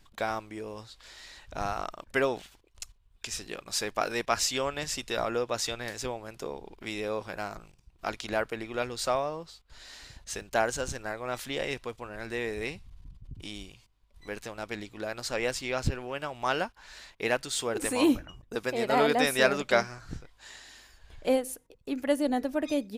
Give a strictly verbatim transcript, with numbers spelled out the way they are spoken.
cambios, ah, pero qué sé yo, no sé, pa- de pasiones, si te hablo de pasiones en ese momento, videos eran alquilar películas los sábados, sentarse a cenar con la fría y después poner el D V D y verte una película. No sabías si iba a ser buena o mala, era tu suerte más o Sí, menos, dependiendo de lo era que te la vendiera tu suerte. caja. Es impresionante porque